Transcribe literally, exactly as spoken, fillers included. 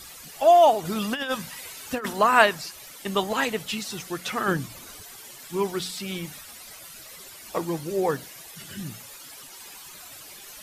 all who live their lives in the light of Jesus' return will receive a reward.